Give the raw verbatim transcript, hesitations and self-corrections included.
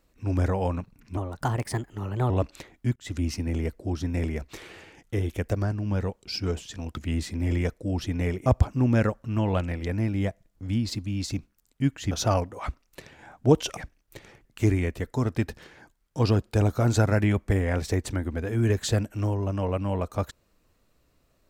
Numero on nolla kahdeksan nolla nolla yksi viisi neljä kuusi neljä. Eikä tämä numero syö sinut viisi neljä kuusi neljä. App numero nolla neljä neljä viisi viisi yksi saldoa. WhatsApp. Kirjeet ja kortit osoitteella Kansanradio P L seitsemänkymmentäyhdeksän nolla nolla nolla kaksi.